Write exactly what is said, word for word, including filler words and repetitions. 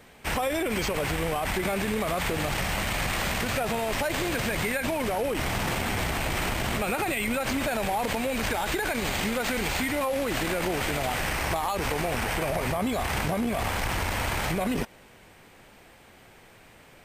帰れるんでしょうか自分はっていう感じに今なっております。ですからその最近ですねゲリラ豪雨が多い、まあ、中には夕立みたいなのもあると思うんですけど、明らかに夕立よりも水量が多いゲリラ豪雨っていうのが、まあ、あると思うんですけども、これ波が波が波が